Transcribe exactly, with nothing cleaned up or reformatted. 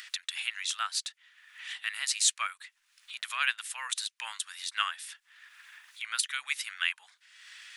him to Henry's lust, and as he spoke, he divided the forester's bonds with his knife. You must go with him, Mabel.